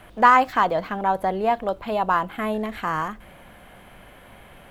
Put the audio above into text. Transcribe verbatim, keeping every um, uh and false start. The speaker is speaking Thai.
ได้ค่ะเดี๋ยวทางเราจะเรียกรถพยาบาลให้นะคะ